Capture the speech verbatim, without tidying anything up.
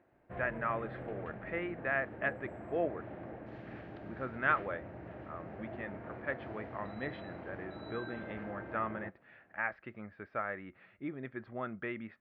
that knowledge forward, pay that ethic forward, because in that way um, we can perpetuate our mission, that is building a more dominant, ass-kicking society, even if it's one baby